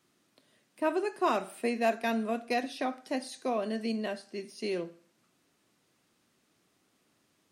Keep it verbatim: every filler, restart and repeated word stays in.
Cafodd y corff ei ddarganfod ger siop Tesco yn y ddinas ddydd Sul.